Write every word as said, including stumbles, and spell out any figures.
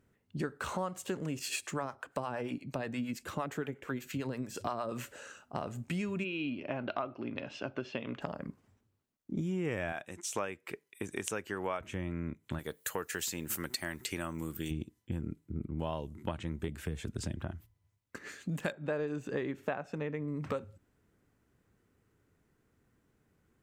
you're constantly struck by by these contradictory feelings of of beauty and ugliness at the same time. Yeah, it's like it's like you're watching like a torture scene from a Tarantino movie in, while watching Big Fish at the same time. That that is a fascinating but